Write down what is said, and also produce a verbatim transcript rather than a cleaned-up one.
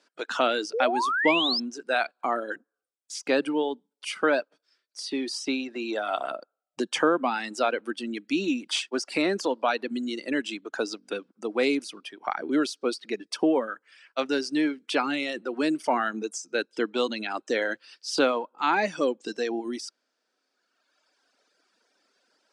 because I was bummed that our scheduled trip to see the uh, the turbines out at Virginia Beach was canceled by Dominion Energy because of the, the waves were too high. We were supposed to get a tour of those new giant, the wind farm that's that they're building out there. So I hope that they will reschedule.